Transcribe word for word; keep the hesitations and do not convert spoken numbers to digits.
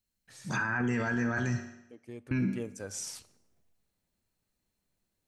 Vale, vale, vale. ¿Tú qué, tú qué Mm, piensas?